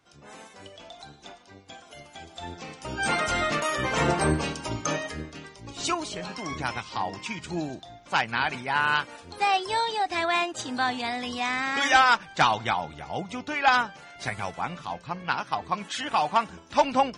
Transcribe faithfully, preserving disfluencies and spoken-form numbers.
休闲度假的好去处在哪里呀？在悠悠台湾情报园里呀。对呀，找瑶瑶就对啦。想要玩好康、拿好康、吃好康，通通